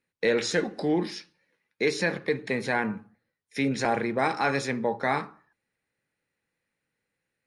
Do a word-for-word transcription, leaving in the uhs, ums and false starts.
El seu curs és serpentejant fins a arribar a desembocar